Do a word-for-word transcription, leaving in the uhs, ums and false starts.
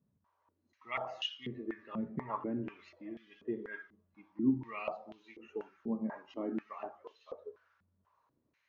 Scruggs spielte den Drei-Finger-Banjo-Stil, mit dem er die Bluegrass-Musik schon vorher entscheidend beeinflusst hatte.